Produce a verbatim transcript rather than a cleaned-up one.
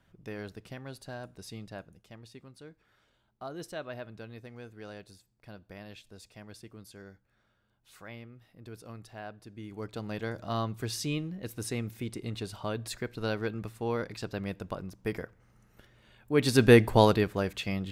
There's the cameras tab, the scene tab, and the camera sequencer. Uh, this tab I haven't done anything with, really. I just kind of banished this camera sequencer frame into its own tab to be worked on later. Um, for scene, it's the same feet to inches H U D script that I've written before, except I made the buttons bigger, which is a big quality of life change.